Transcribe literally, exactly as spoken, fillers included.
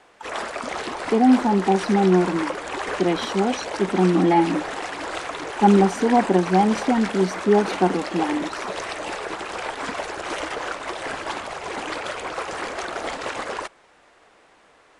Era un fantasma enorme, greixós i tremolenc, que amb la seva presència entristia els parroquians.